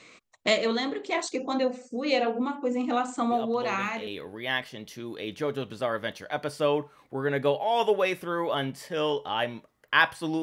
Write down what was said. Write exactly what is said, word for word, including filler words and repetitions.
É, eu lembro que acho que quando eu fui era alguma coisa em relação ao horário. A reaction to a JoJo's Bizarre Adventure episode. We're gonna go all the way through until I'm absolutely